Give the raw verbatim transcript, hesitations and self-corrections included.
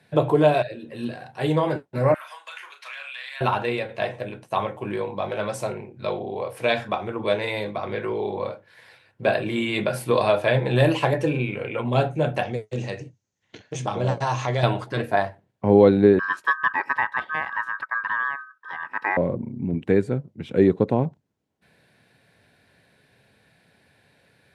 باكلها ال ال أي نوع من أنواع اللحوم باكله بالطريقة اللي هي العادية بتاعتنا اللي بتتعمل كل يوم. باعملها مثلًا لو فراخ باعمله بانيه، باعمله باقليه، باسلقها، فاهم؟ اللي هي الحاجات ال اللي أمهاتنا بتعملها دي، مش باعملها اه حاجة مختلفة يعني. هو اللي ممتازة، مش أي قطعة.